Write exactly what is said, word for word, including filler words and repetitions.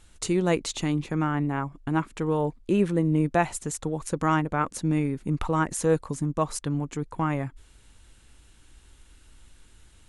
Too late to change her mind now, and after all, Evelyn knew best as to what a bride about to move in polite circles in Boston would require.